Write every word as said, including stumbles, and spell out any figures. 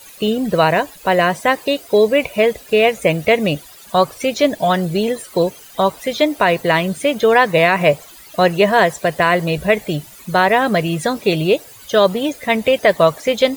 team द्वारा पलासा के Covid health care centre में ऑक्सीजन ऑन व्हील्स को ऑक्सीजन पाइपलाइन से जोड़ा गया है और यह अस्पताल में भर्ती बारह मरीजों के लिए चौबीस घंटे तक ऑक्सीजन